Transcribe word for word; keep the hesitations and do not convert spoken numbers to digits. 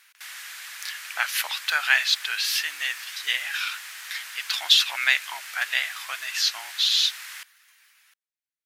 La forteresse de Sénévière est transformée en palais Renaissance.